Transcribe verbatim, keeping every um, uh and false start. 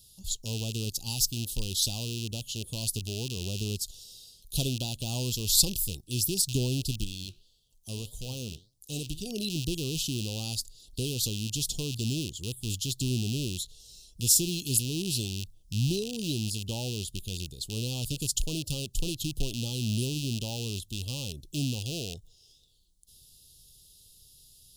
or whether it's asking for a salary reduction across the board, or whether it's cutting back hours or something. Is this going to be a requirement? And it became an even bigger issue in the last day or so. You just heard the news. Rick was just doing the news. The city is losing millions of dollars because of this. We're now, I think it's twenty-two point nine million dollars behind in the hole.